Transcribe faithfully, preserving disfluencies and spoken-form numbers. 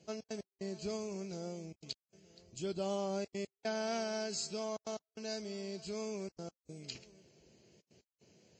نمیتونم جدایی از تو نمیتونم